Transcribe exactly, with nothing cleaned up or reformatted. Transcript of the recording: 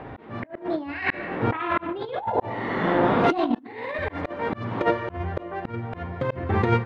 รุ่นเนี้ยแปดนิ้วเจ๋ง